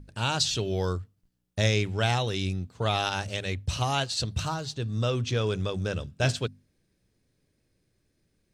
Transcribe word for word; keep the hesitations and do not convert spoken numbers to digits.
eyesore, a rallying cry, and a pos- some positive mojo and momentum. That's what